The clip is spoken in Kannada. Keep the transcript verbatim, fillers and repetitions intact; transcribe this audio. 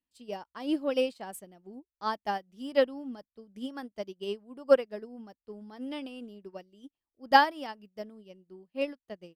ಜಿಯ ಐಹೊಳೆ ಶಾಸನವು ಆತ ಧೀರರು ಮತ್ತು ಧೀಮಂತರಿಗೆ ಉಡುಗೊರೆಗಳು ಮತ್ತು ಮನ್ನಣೆ ನೀಡುವಲ್ಲಿ ಉದಾರಿಯಾಗಿದ್ದನು ಎಂದು ಹೇಳುತ್ತದೆ.